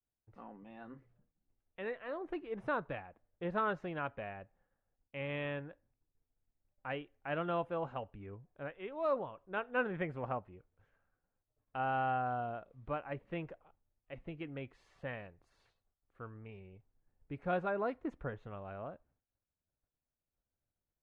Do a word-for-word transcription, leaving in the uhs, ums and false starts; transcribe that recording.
Oh man. And I don't think it's not bad. It's honestly not bad. And I I don't know if it'll help you. It, well, it won't. None, none of the things will help you. Uh, but I think I think it makes sense for me because I like this person a lot.